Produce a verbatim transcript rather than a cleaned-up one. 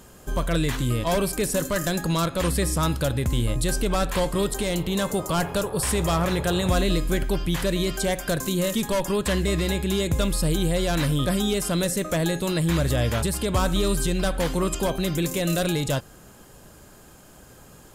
पकड़ लेती है और उसके सर पर डंक मारकर उसे शांत कर देती है, जिसके बाद कॉकरोच के एंटीना को काटकर उससे बाहर निकलने वाले लिक्विड को पीकर ये चेक करती है कि कॉकरोच अंडे देने के लिए एकदम सही है या नहीं, कहीं ये समय से पहले तो नहीं मर जाएगा। जिसके बाद ये उस जिंदा कॉकरोच को अपने बिल के अंदर ले जाती है।